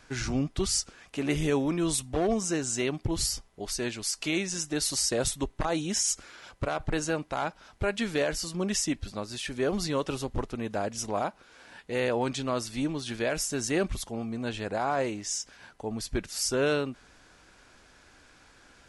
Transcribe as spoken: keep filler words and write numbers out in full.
juntos, que ele reúne os bons exemplos, ou seja, os cases de sucesso do país, para apresentar para diversos municípios. Nós estivemos em outras oportunidades lá, é, onde nós vimos diversos exemplos, como Minas Gerais, como Espírito Santo.